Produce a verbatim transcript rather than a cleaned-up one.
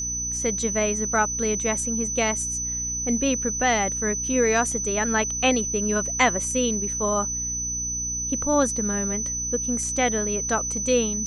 said Gervais abruptly, addressing his guests, "and be prepared for a curiosity unlike anything you have ever seen before." He paused a moment, looking steadily at Doctor Dean.